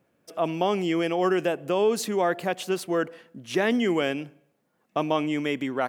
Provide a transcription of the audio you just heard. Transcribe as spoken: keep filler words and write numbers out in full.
among you in order that those who are, catch this word, genuine among you may be recognized.